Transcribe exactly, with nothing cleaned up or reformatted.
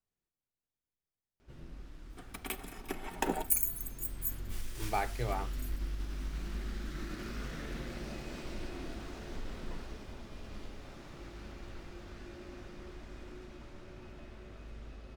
Va que va.